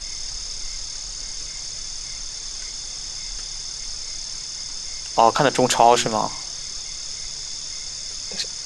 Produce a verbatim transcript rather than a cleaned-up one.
哦，看的中超是吗？